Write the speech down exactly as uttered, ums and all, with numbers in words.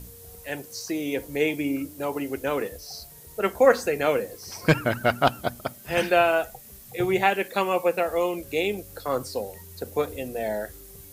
and see if maybe nobody would notice. But of course they noticed. And uh, we had to come up with our own game console to put in there.